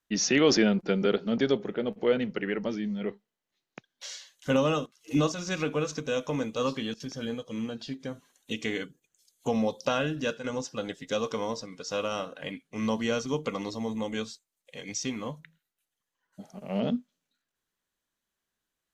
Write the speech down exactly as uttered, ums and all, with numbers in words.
Y sigo sin entender. No entiendo por qué no pueden imprimir más dinero. Pero bueno, no sé si recuerdas que te había comentado que yo estoy saliendo con una chica y que como tal ya tenemos planificado que vamos a empezar a, en un noviazgo, pero no somos novios en sí, ¿no? Ajá.